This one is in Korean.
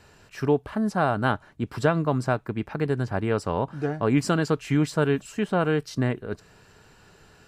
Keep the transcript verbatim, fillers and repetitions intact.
주로 판사나 이 부장검사급이 파견되는 자리여서 네. 어, 일선에서 주요 수사를 수사를 진행